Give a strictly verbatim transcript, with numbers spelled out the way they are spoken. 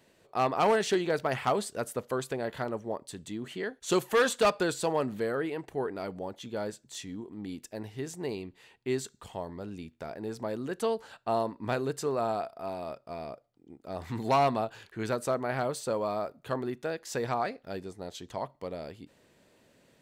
Um, I want to show you guys my house. That's the first thing I kind of want to do here. So first up, there's someone very important I want you guys to meet, and his name is Carmelita, and is my little, um, my little, uh, uh, uh, Um, llama who's outside my house. So uh, Carmelita, say hi. Uh, he doesn't actually talk, but uh, he